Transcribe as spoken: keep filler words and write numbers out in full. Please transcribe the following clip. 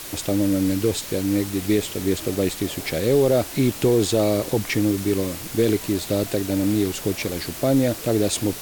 Stvarno nam nedostaje negdje dvjesto do dvjesto dvadeset tisuća eura i to za općinu bi bilo veliki izdatak da nam nije uskočila županija, tako da smo